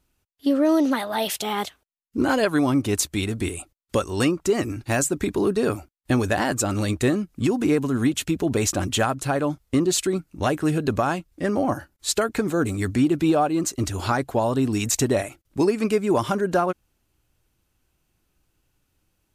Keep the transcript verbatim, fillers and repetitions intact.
You ruined my life, Dad. Not everyone gets B two B, but LinkedIn has the people who do. And with ads on LinkedIn, you'll be able to reach people based on job title, industry, likelihood to buy, and more. Start converting your B two B audience into high-quality leads today. We'll even give you a one hundred dollars...